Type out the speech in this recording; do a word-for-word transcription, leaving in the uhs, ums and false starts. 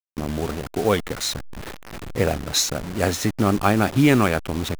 murhia kuin oikeassa elämässä. Ja sitten on aina hienoja tuommoisia